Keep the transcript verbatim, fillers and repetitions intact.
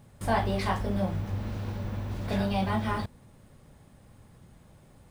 สวัสดีค่ะคุณหนุ่มเป็นยังไงบ้างคะ